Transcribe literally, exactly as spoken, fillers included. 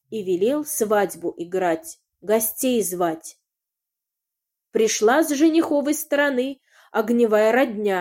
и велел свадьбу играть, гостей звать. Пришла с жениховой стороны огневая родня,